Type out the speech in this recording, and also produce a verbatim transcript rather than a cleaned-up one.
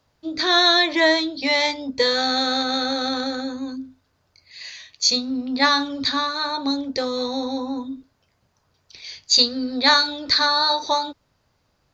他人愿得，请让他懵懂，请让他慌。